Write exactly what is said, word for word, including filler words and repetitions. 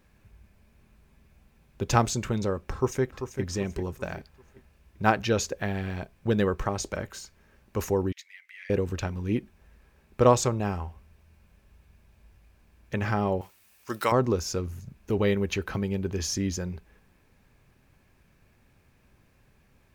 The Thompson twins are a perfect, perfect example perfect, of that. Perfect. Not just at, when they were prospects before reaching the N B A at Overtime Elite, but also now. And how, regardless of the way in which you're coming into this season,